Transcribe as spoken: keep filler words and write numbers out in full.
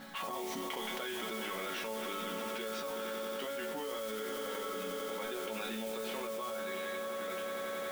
Franchement, quand tu arrives, peut-être j'aurai la chance de, de goûter à ça. Toi, du coup, euh, on va dire ton alimentation là-bas, elle est...